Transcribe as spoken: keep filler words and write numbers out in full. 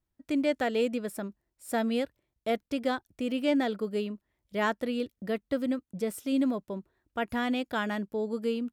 വിവാഹത്തിന്റെ തലേദിവസം സമീർ എർട്ടിഗ തിരികെ നൽകുകയും രാത്രിയിൽ ഗട്ടുവിനും ജസ്ലീനുമൊപ്പം പഠാനെ കാണാൻ പോകുകയും